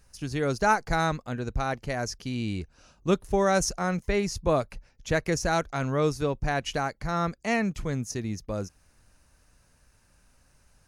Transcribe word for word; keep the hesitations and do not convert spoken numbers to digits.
monsters heroes dot com under the podcast key. Look for us on Facebook. Check us out on roseville patch dot com and Twin Cities Buzz.